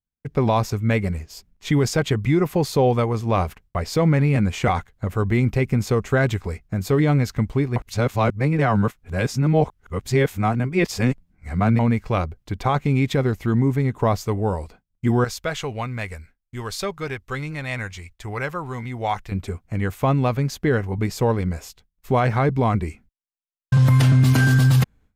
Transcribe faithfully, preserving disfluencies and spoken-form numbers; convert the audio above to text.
The loss of Megan is. She was such a beautiful soul that was loved by so many, and the shock of her being taken so tragically and so young is completely club to talking each other through moving across the world. You were a special one, Megan. You were so good at bringing an energy to whatever room you walked into, and your fun-loving spirit will be sorely missed. Fly high, Blondie.